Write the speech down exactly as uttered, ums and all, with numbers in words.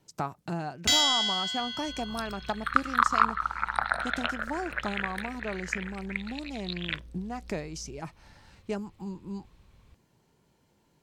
draamaa. Siellä on kaiken maailman, että mä pyrin sen jotenkin valkkaamaan mahdollisimman monen näköisiä. Ja m- m-